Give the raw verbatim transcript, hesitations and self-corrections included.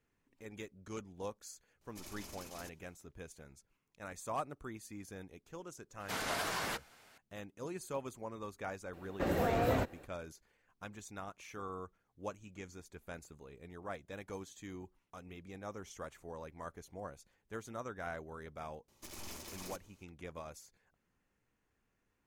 and get good looks from the three-point line against the Pistons. And I saw it in the preseason. It killed us at times last year. And Ilyasova is one of those guys I really worry about because I'm just not sure what he gives us defensively. And you're right. Then it goes to uh, maybe another stretch four like Marcus Morris. There's another guy I worry about in what he can give us.